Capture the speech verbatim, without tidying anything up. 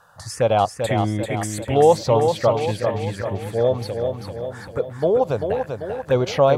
to set out to, to explore song structures and musical forms, but more than that, they were trying